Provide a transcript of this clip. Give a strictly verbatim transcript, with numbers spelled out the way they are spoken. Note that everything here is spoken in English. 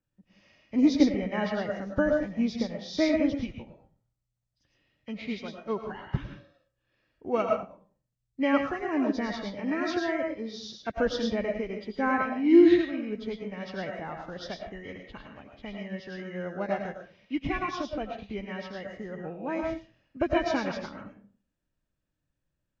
And he's going to be a Nazarite from birth, and he's going to save his people. And she's like, oh crap. Whoa. Now, for anyone that's asking, a Nazarite is a person dedicated to God, and usually you would take a Nazarite vow for a set period of time, like ten years or a year or whatever. You can also pledge to be a Nazarite for your whole life, but that's not as common.